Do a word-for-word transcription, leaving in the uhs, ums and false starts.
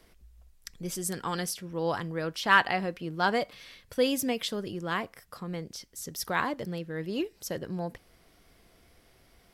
This is an honest, raw, and real chat. I hope you love it. Please make sure that you like, comment, subscribe, and leave a review so that more people